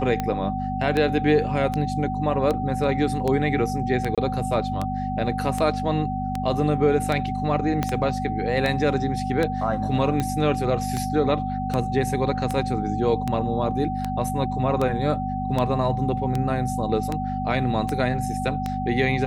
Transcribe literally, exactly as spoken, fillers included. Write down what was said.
reklama. Her yerde bir hayatın içinde kumar var. Mesela gidiyorsun oyuna giriyorsun, C S G O'da kasa açma. Yani kasa açmanın adını böyle sanki kumar değilmiş de başka bir eğlence aracıymış gibi Aynen. kumarın üstünü örtüyorlar, süslüyorlar. C S G O'da kasa açıyoruz biz. Yok, kumar mumar değil. Aslında kumara dayanıyor. Kumardan aldığın dopaminin aynısını alıyorsun. Aynı mantık, aynı sistem. Ve yayıncı